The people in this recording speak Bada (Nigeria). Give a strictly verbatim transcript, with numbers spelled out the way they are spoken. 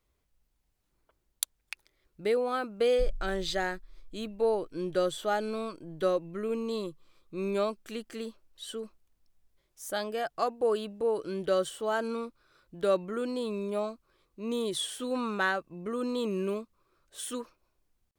B un nja ibo ndo swanu ndo bluni nyon klikli su. Sange obo ibo ndo swanu ndo bluni nyon ni su ma bluni nu su.